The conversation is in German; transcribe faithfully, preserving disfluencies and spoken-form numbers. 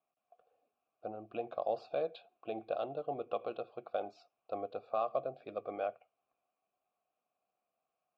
Wenn ein Blinker ausfällt, blinkt der andere mit doppelter Frequenz, damit der Fahrer den Fehler bemerkt.